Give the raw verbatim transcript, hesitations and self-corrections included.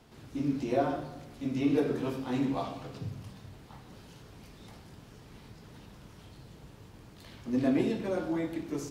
in, der, in dem der Begriff eingebracht wird. Und in der Medienpädagogik gibt es